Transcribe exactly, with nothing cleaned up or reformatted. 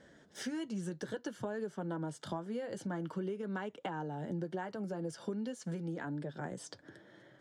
Für diese dritte Folge von Namastrovje ist mein Kollege Mike Erler in Begleitung seines Hundes Winnie angereist.